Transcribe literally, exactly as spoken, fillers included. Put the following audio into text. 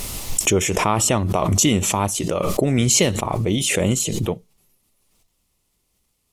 这是他向党禁发起的公民宪法维权行动。